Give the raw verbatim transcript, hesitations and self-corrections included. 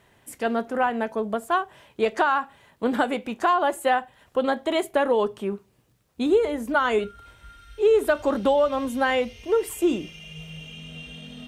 Натуральна ковбаса, яка вона випікалася понад триста років. Її знають і за кордоном знають, ну всі.